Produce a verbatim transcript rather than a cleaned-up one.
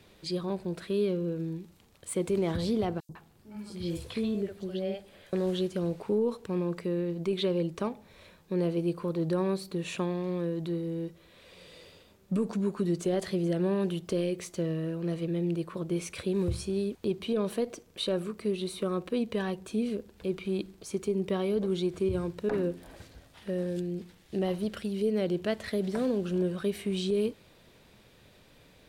J'ai rencontré euh, cette énergie là-bas. J'ai écrit le projet pendant que j'étais en cours, pendant que, dès que j'avais le temps. On avait des cours de danse, de chant, de... Beaucoup, beaucoup de théâtre, évidemment, du texte. Euh, on avait même des cours d'escrime aussi. Et puis, en fait, j'avoue que je suis un peu hyperactive. Et puis, c'était une période où j'étais un peu... Euh, euh, ma vie privée n'allait pas très bien, donc je me réfugiais.